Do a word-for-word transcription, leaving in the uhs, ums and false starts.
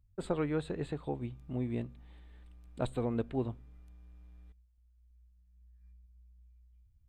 desarrolló ese, ese hobby muy bien, hasta donde pudo.